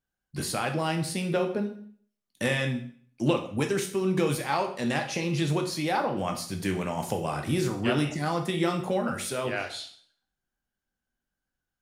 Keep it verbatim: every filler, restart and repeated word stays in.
The sideline seemed open. And look, Witherspoon goes out, and that changes what Seattle wants to do an awful lot. He's a really yep. talented young corner. So yes.